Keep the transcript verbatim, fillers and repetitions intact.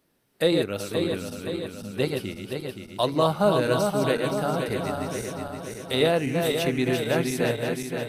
Ey Resulüm, de ki, Allah'a ve Resul'e itaat ediniz. Eğer yüz çevirirlerse,